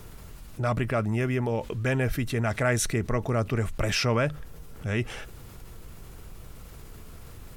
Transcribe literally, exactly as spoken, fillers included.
Napríklad neviem o benefite na krajskej prokuratúre v Prešove. Hej.